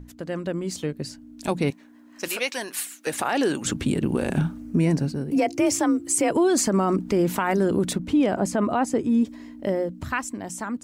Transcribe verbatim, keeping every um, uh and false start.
efter dem, der mislykkes. Okay. Så det er virkelig en fejlede utopier, du er mere interesseret i? Ja, det som ser ud som om det er fejlede utopier, og som også i øh, pressen er samt